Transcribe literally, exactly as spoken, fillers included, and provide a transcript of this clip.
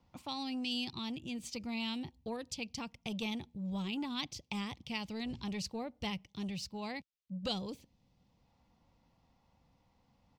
following me on Instagram or TikTok, again, why not? At Catherine underscore Beck underscore both.